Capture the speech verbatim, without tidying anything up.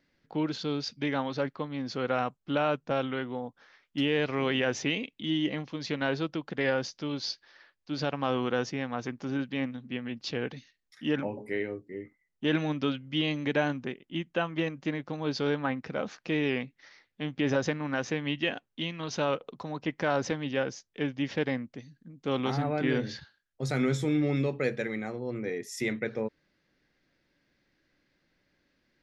cursos, digamos, al comienzo era plata, luego hierro y así, y en función a eso tú creas tus, tus armaduras y demás, entonces bien, bien, bien chévere. Y el, Ok, ok. y el mundo es bien grande y también tiene como eso de Minecraft que empiezas en una semilla y no sabe, como que cada semilla es, es diferente en todos los Ah, sentidos. vale. O sea, no es un mundo predeterminado donde siempre todo...